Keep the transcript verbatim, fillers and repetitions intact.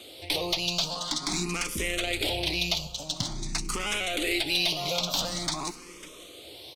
Cody, be my fan like Odie. Cry, baby.